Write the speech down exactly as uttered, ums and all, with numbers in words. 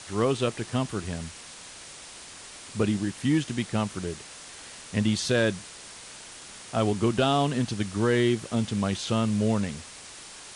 rose up to comfort him. But he refused to be comforted. And he said, I will go down into the grave unto my son mourning.